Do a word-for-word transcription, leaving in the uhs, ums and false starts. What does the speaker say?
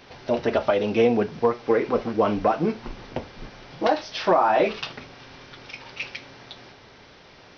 don't think a fighting game would work great with one button. Let's try